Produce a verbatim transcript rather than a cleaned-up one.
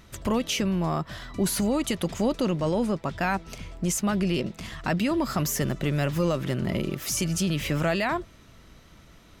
Впрочем, усвоить эту квоту рыболовы пока не смогли. Объемы хамсы, например, выловленные в середине февраля,